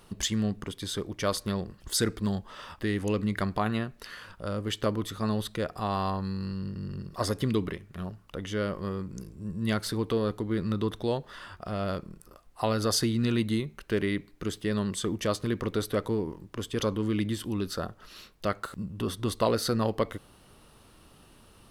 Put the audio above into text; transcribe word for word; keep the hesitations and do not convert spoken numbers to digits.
Přímo prostě se účastnil v srpnu ty volební kampaně ve štábu Cichanovské a, a zatím dobrý. Jo. Takže nějak si ho to jakoby nedotklo. Ale zase jiní lidi, kteří prostě jenom se účastnili protestu jako prostě řadoví lidi z ulice, tak dostali se naopak